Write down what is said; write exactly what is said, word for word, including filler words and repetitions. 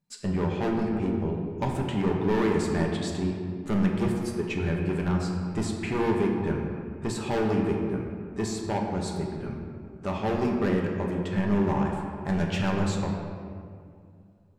and your holy people offer to your glorious majesty, from the gifts that you have given us, this pure victim, this holy victim, this spotless victim, the holy bread of eternal life, and the chalice of